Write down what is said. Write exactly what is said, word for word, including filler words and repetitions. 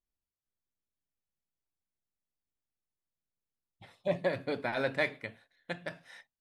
تعالى تكة.